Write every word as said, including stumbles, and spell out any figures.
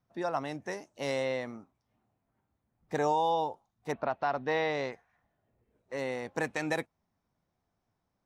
rápido a la mente. Eh, creo que tratar de eh, pretender